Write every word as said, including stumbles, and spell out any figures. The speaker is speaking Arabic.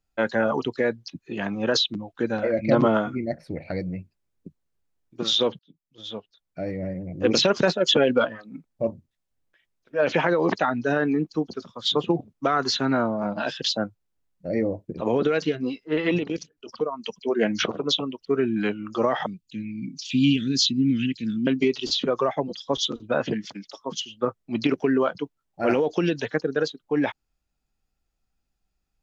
كاوتوكاد يعني رسم وكده، ايوه كاد انما وثري ماكس والحاجات دي. بالظبط بالظبط. ايوه ايوه و- بس انا كنت هسألك سؤال بقى يعني، طب يعني في حاجه وقفت عندها ان انتوا بتتخصصوا بعد سنه اخر سنه. ايوه طب هو دلوقتي يعني ايه اللي بيفرق دكتور عن دكتور؟ يعني مش المفروض مثلا دكتور ال- الجراحه كان في عدد سنين معينه كان عمال بيدرس فيها جراحه ومتخصص بقى في في التخصص ده ومديله كل وقته، ولا انا هو كل الدكاتره درست كل